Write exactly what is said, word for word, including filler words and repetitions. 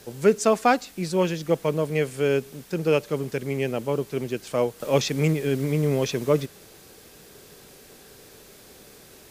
wycofać i złożyć go ponownie w tym dodatkowym terminie naboru, który będzie trwał minimum osiem godzin.